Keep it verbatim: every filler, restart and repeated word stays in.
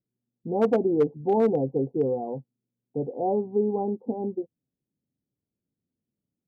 Nobody is born as a hero, but everyone can be